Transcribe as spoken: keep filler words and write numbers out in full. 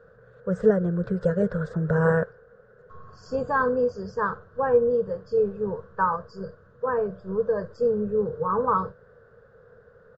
我是来年木头加给头送班。西藏历史上外力的介入导致外族的进入往往